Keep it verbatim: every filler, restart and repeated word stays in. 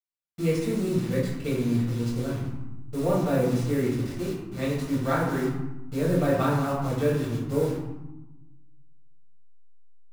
He has two means of extricating you from this dilemma. The one by a mysterious escape, managed through bribery, the other by buying off my judges with gold.